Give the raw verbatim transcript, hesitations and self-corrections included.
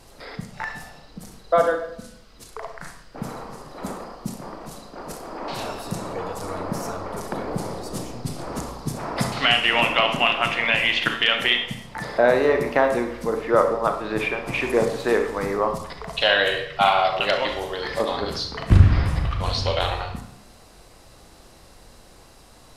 Roger. Command, do you want Golf one hunting that eastern B M P? Uh, yeah, if you can do, well, if you're up on that position, you should be able to see it from where you are. Carry, uh, we got people really close on this. You want to slow down on that?